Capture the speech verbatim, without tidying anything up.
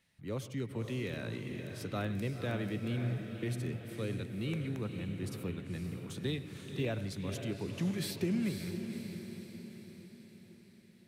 Vi har også styr på, det er, så der er nemt der, vi ved den ene bedste forælder den ene jul, og den anden bedste forælder den anden jul. Så det, det er der ligesom også styr på. Julestemningen